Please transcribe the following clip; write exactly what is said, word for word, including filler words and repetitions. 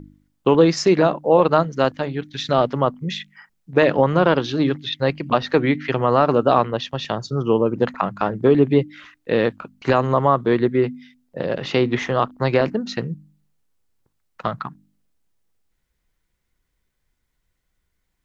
Dolayısıyla oradan zaten yurt dışına adım atmış ve onlar aracılığıyla yurt dışındaki başka büyük firmalarla da anlaşma şansınız olabilir kanka. Hani böyle bir e, planlama, böyle bir e, şey düşün aklına geldi mi senin kankam?